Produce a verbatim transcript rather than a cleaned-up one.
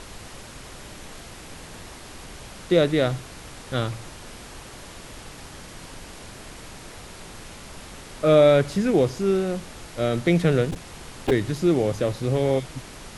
对啊，对啊，嗯。呃，其实我是呃槟城人，对，就是我小时候